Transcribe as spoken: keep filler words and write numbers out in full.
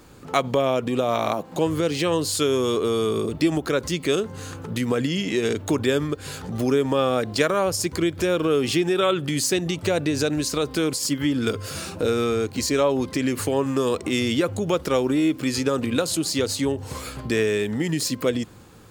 À bas de la convergence euh, démocratique hein, du Mali, euh, CODEM, Bourema Diarra, secrétaire général du syndicat des administrateurs civils, euh, qui sera au téléphone, et Yacouba Traoré, président de l'association des municipalités.